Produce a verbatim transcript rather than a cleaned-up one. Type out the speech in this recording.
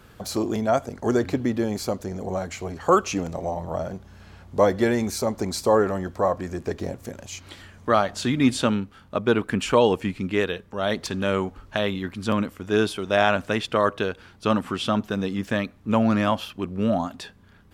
absolutely nothing. Or they could be doing something that will actually hurt you in the long run by getting something started on your property that they can't finish. Right. So you need some a bit of control if you can get it, right? To know, hey, you can zone it for this or that. If they start to zone it for something that you think no one else would want,